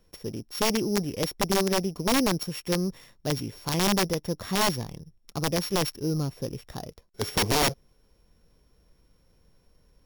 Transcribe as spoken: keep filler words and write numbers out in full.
für die C D U, die S P D oder die Grünen zu stimmen, weil sie Feinde der Türkei seien. Aber das lässt Ömer völlig kalt. Es verhungert